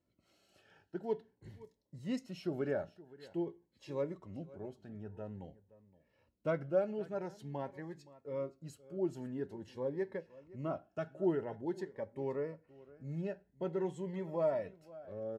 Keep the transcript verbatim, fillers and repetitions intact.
Так вот, есть еще вариант, что человеку ну просто не дано. Тогда нужно рассматривать э, использование этого человека на такой работе, которая не подразумевает э,